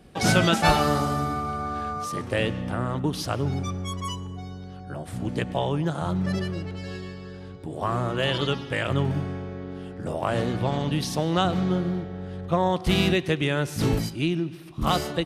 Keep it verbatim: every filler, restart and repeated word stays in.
Ce matin, c'était un beau salaud, l'en foutait pas une âme. Pour un verre de Pernod, l'aurait vendu son âme. Quand il était bien sous, il frappait